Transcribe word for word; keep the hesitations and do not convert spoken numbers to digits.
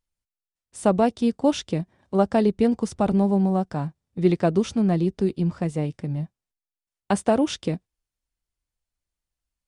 Собаки и кошки лакали пенку с парного молока, великодушно налитую им хозяйками. А старушки